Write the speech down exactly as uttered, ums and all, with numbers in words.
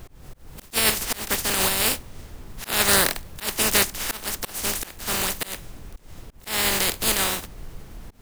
is ten percent away. However, I think there are countless blessings that come with it. And, you know,